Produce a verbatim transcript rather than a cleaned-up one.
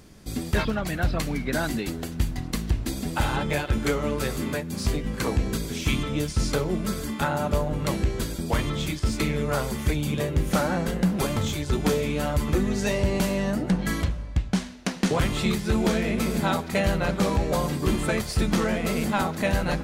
Es una amenaza muy grande. I got a girl in Mexico. She is so, I don't know. When she's here I'm feeling fine. When she's away I'm losing. When she's away, how can I go on blue fades to gray? How can I